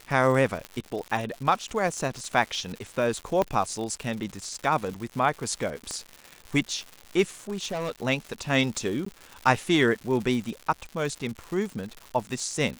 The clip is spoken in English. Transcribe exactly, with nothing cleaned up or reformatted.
However, it will add much to our satisfaction if those corpuscles can be discovered with microscopes, which, if we shall at length attain to, I fear it will be the utmost improvement of this sense.